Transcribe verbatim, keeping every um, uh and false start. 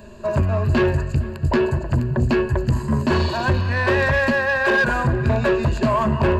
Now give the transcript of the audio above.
I get a vision.